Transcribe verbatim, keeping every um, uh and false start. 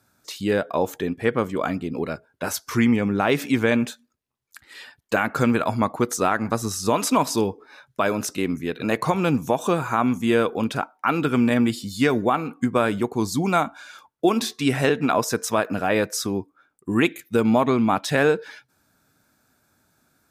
hier auf den Pay-Per-View eingehen oder das Premium Live-Event. Da können wir auch mal kurz sagen, was es sonst noch so bei uns geben wird. In der kommenden Woche haben wir unter anderem nämlich Year One über Yokozuna und die Helden aus der zweiten Reihe zu Rick the Model Martel.